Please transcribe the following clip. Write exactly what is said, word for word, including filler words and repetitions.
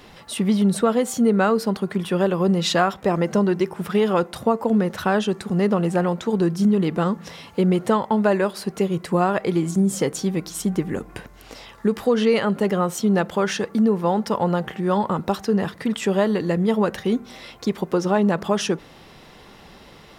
suivi d'une soirée cinéma au Centre culturel René Char, permettant de découvrir trois courts-métrages tournés dans les alentours de Digne-les-Bains et mettant en valeur ce territoire et les initiatives qui s'y développent. Le projet intègre ainsi une approche innovante en incluant un partenaire culturel, la Miroiterie, qui proposera une approche